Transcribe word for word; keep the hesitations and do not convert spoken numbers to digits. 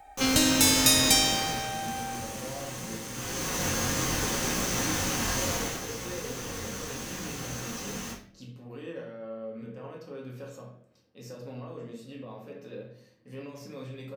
qui pourrait euh, me permettre de faire ça. Et c'est à ce moment-là où je me suis dit, bah en fait, euh, je vais me lancer dans une école